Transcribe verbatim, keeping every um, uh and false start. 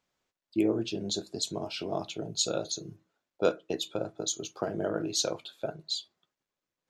The origins of this martial art are uncertain, but its purpose was primarily self-defense.